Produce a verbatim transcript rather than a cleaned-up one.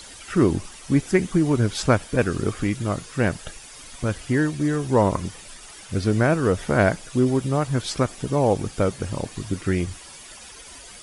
True, we think we would have slept better if we'd not dreamt, but here we are wrong. As a matter of fact, we would not have slept at all without the help of the dream.